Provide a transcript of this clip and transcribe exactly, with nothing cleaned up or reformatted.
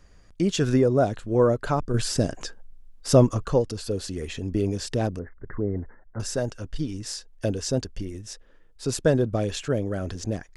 Each of the elect wore a copper cent, some occult association being established between a cent apiece and a centipede's, suspended by a string round his neck.